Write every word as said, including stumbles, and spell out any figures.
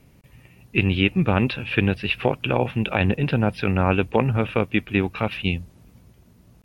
In jedem Band findet sich fortlaufend eine internationale Bonhoeffer-Bibliographie.